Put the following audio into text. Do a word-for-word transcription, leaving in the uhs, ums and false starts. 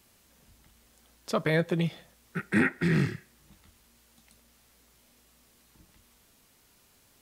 What's up, Anthony?